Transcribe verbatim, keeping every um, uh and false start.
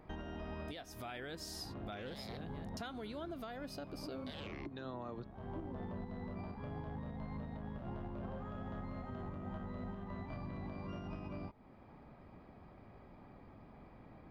Yes, virus. Virus, yeah, yeah. Tom, were you on the virus episode? No, I was...